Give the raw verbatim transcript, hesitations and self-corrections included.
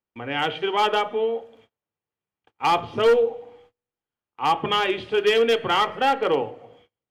મને આશીર્વાદ આપો. આપ સૌ આપના ઈષ્ટદેવને પ્રાર્થના કરો